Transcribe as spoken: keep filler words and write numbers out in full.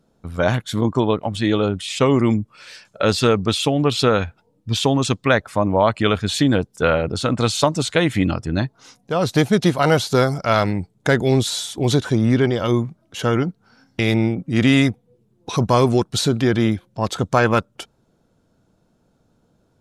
werkswinkel wat amper julle showroom is 'n besonderse besonderse plek van waar ek julle gesien het. Uh, dis 'n interessante skuif hier na toe, né? Ja, is definitief anderste. Um, kyk, ons ons het gehuur in die ou showroom en hierdie gebou word besit deur die maatskappy wat